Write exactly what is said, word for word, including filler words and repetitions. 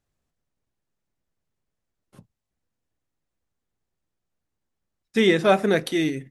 Sí, eso hacen aquí.